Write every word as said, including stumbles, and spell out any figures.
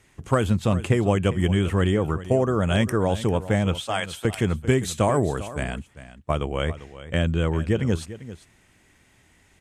Presence on K Y W News Radio, reporter and anchor, also a fan of science fiction, a big Star Wars fan, by the way. And uh, we're getting us